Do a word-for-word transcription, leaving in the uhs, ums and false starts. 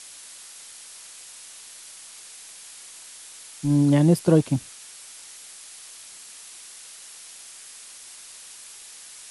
مم، يعني سترايكنج.